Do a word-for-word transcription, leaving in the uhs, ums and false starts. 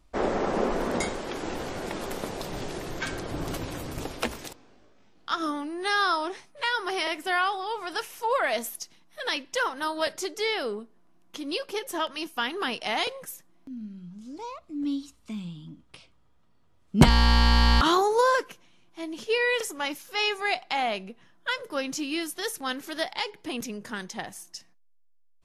Oh no, now my eggs are all over the forest, and I don't know what to do. Can you kids help me find my eggs? Hmm, let me think. No. Oh look, and here's my favorite egg. I'm going to use this one for the egg painting contest.